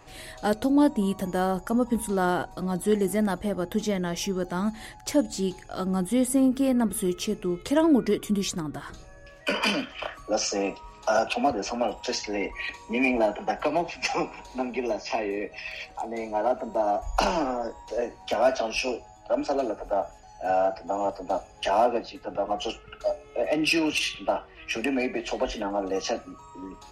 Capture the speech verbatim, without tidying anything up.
Thongwa di tanda kama pinsula ngazue lezena pheba thujena shiwatang chapji ngazue sengke namsue chetu kirang ngode thundishnangda. Lase thongwa de samal chesle nimingla tanda kama pinsu namgilla chaye ane ngara tanda kyaga chanshu ramsala la tanda tanda tanda kyaga ji tanda ngazo N G O tanda shuri maybe chobachi nanga lecha